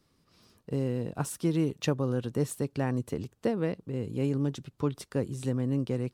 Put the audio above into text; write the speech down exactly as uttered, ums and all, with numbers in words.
e, askeri çabaları destekler nitelikte ve e, yayılmacı bir politika izlemenin gerek